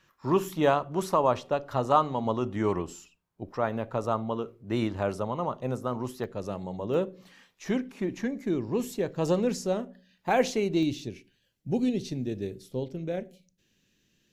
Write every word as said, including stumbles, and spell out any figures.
Rusya bu savaşta kazanmamalı diyoruz. Ukrayna kazanmalı değil her zaman ama en azından Rusya kazanmamalı. Çünkü, çünkü Rusya kazanırsa her şey değişir. Bugün için dedi Stoltenberg,